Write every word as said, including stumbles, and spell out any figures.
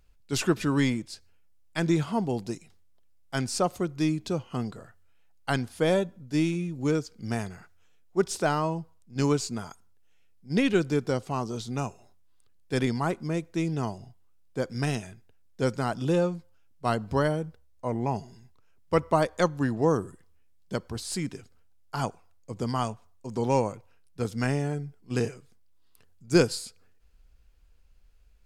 The scripture reads, "And he humbled thee, and suffered thee to hunger, and fed thee with manna, which thou knewest not, neither did their fathers know, that he might make thee know that man does not live by bread alone, but by every word that proceedeth out of the mouth of the Lord does man live." This